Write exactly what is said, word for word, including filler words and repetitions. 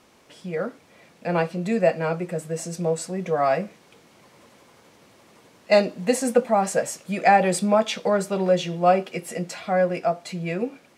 here, and I can do that now because this is mostly dry. And this is the process. You add as much or as little as you like. It's entirely up to you.